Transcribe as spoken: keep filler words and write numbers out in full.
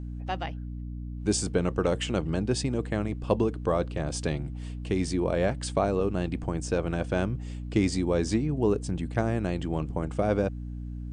Bye-bye. This has been a production of Mendocino County Public Broadcasting, K Z Y X, Philo ninety point seven F M, K Z Y Z, Willits and Ukiah ninety-one point five F M.